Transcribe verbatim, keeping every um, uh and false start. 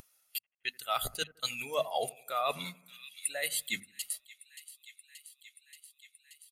Betrachtet man nur Aufgaben-Gleichgewicht.